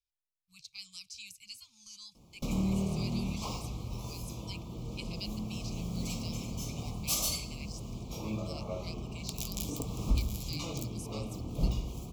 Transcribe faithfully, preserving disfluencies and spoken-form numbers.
which I love to use. It is a little thick in grease, so I don't usually use it for ones. Like, if I'm at the beach and I'm already done covering my face, and I just throw that application on, it really trouble spots with it.